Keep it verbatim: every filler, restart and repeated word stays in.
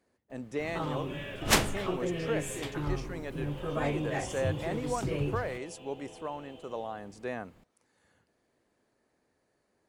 And Daniel um, was tricked into um, issuing a decree that, that said anyone who prays will be thrown into the lion's den.